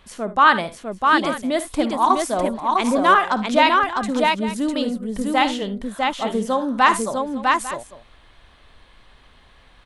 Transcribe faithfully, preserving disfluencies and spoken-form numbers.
for Bonnet, for Bonnet, he dismissed him, he dismissed also, him also, and did not object, did not object to his resuming, resuming possession, possession of his own vessel. Of his own vessel.